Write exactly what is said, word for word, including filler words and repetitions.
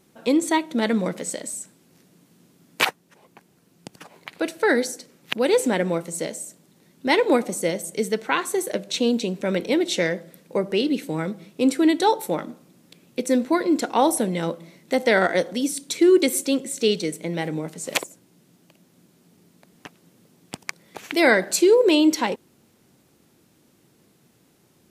Insect metamorphosis. But first, what is metamorphosis? Metamorphosis is the process of changing from an immature or baby form into an adult form. It's important to also note that there are at least two distinct stages in metamorphosis. There are two main types.